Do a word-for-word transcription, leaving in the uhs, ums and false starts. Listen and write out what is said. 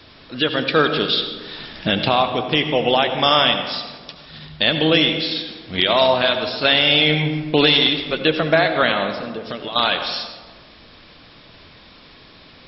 different churches and talk with people of like minds and beliefs. We all have the same beliefs, but different backgrounds and different lives.